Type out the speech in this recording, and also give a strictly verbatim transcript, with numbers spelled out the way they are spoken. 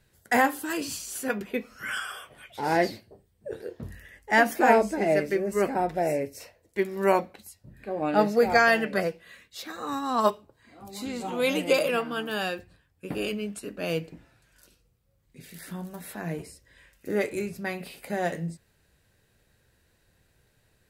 É, faz saber. Ai. É, faz saber. Let's go bed. Been robbed. Go on, and we're go going bed. to bed. Shut up. She's really getting on my nerves. We're getting into bed. If you find my face, look at these manky curtains.